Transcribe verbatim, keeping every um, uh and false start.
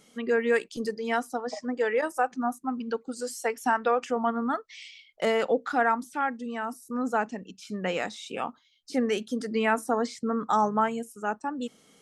görüyor, İkinci Dünya Savaşı'nı görüyor. Zaten aslında bin dokuz yüz seksen dört romanının e, o karamsar dünyasını zaten içinde yaşıyor. Şimdi İkinci Dünya Savaşı'nın Almanya'sı zaten bin